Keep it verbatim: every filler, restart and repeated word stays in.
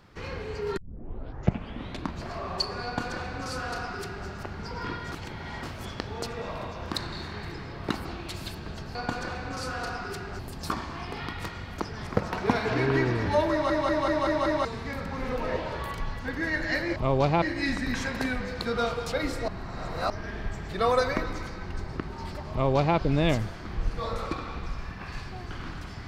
Oh, what happened? Easy should be to the baseline. You know what I mean? Oh, what happened there?